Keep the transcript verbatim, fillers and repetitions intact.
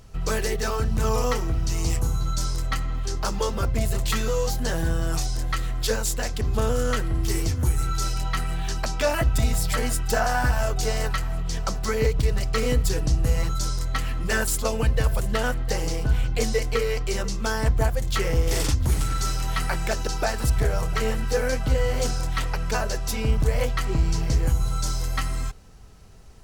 But they don't know me. I'm on my P's and Q's now, just stacking money. I got these streets talking, I'm breaking the internet, not slowing down for nothing. In the air in my private jet, I got the baddest girl in the game. I call her Team Ray here.